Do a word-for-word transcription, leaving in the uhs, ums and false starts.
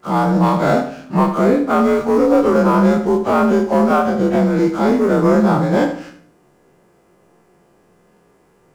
காரணமாக மக்கள் தங்கள் குடும்பத்துடனான புத்தாண்டு கொண்டாட்ட திட்டங்களை கைவிட வேண்டாம் என